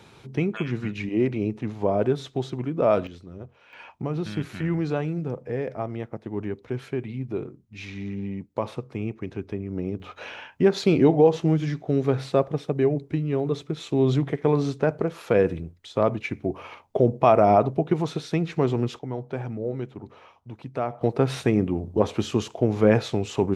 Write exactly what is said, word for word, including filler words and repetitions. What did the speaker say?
Tento Uhum, dividir ele entre várias possibilidades, né? Mas assim, uhum, filmes ainda é a minha categoria preferida de passatempo, entretenimento. E assim, eu gosto muito de conversar para saber a opinião das pessoas e o que é que elas até preferem, sabe? Tipo, comparado, porque você sente mais ou menos como é um termômetro do que está acontecendo. As pessoas conversam sobre